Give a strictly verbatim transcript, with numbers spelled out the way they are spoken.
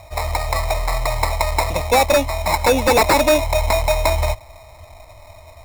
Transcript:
de cuatro a seis de la tarde.